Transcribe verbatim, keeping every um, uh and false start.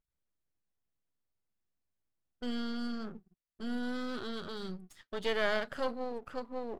嗯嗯嗯嗯，我觉得客户客户